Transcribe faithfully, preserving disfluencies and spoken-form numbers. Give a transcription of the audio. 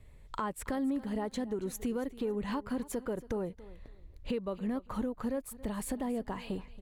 आजकाल मी घराच्या दुरुस्तीवर केवढा खर्च करतोय हे बघणं खरोखरच त्रासदायक आहे.